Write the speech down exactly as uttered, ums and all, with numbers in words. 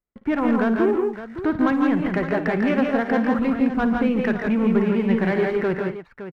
В первом году, в тот момент, когда карьера сорокадвухлетней Фонтейн как к нему балерины королевского